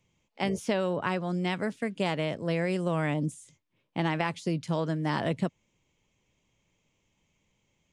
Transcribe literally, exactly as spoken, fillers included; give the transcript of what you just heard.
And so I will never forget it, Larry Lawrence, and I've actually told him that a couple